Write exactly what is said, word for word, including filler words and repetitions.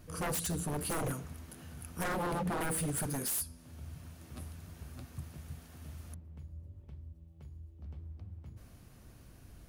close to the volcano. I will open up for you for this.